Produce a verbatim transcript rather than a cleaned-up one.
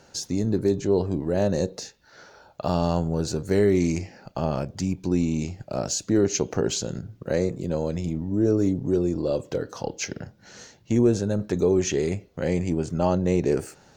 The individual who ran it um, was a very uh, deeply uh, spiritual person, right? You know, and he really, really loved our culture. He was an Mtgozie, right? He was non-native.